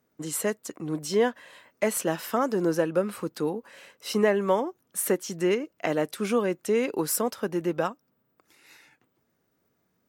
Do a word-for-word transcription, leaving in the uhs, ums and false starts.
dix-sept nous dire « Est-ce la fin de nos albums photos ?» Finalement, cette idée, elle a toujours été au centre des débats ?